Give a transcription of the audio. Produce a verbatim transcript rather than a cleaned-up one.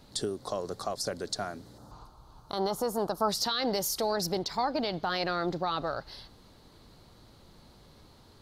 to call the cops at the time. And this isn't the first time this store has been targeted by an armed robber.